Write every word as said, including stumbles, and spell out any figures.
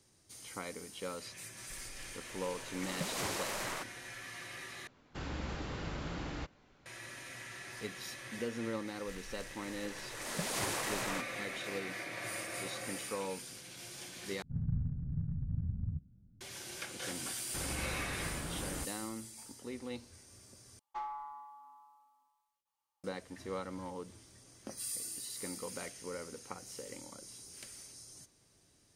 try to adjust the flow to match the platform. It's, it doesn't really matter what the set point is. You can actually just control the you can shut it down completely. Back into auto mode. It's just going to go back to whatever the pot setting was.